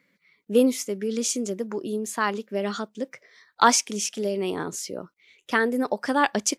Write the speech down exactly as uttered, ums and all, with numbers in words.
Venüs'le birleşince de bu iyimserlik ve rahatlık aşk ilişkilerine yansıyor. Kendini o kadar açık